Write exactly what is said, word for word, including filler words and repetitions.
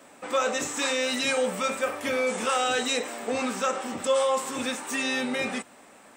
Pas d'essayer, on veut faire que grailler. On nous a tout le temps sous-estimé.